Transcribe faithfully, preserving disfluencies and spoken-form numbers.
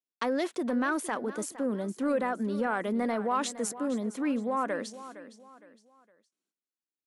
I lifted the mouse out with a spoon and threw it out in the yard, and then I washed the spoon in three waters.